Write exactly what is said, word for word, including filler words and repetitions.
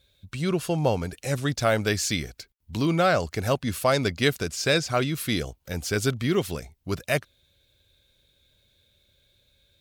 beautiful moment every time they see it. Blue Nile can help you find the gift that says how you feel and says it beautifully with ex-